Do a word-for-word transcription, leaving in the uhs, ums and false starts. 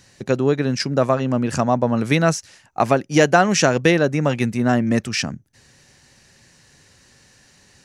בכדורגל אין שום דבר עם המלחמה במלווינס, אבל ידענו שהרבה ילדים ארגנטינאים מתו שם.